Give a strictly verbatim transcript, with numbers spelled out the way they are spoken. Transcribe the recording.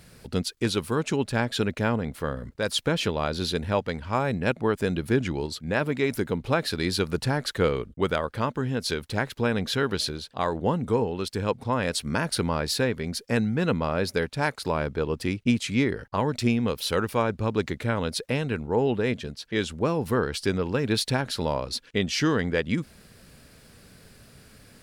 is a virtual tax and accounting firm that specializes in helping high net worth individuals navigate the complexities of the tax code. With our comprehensive tax planning services, our one goal is to help clients maximize savings and minimize their tax liability each year. Our team of certified public accountants and enrolled agents is well versed in the latest tax laws, ensuring that you